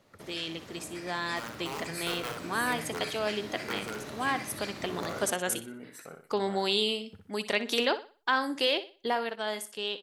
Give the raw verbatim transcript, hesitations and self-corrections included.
de electricidad, de internet, como, ay, se cayó el internet, es como, ah, desconecta el modem, cosas así, como muy, muy tranquilo, aunque la verdad es que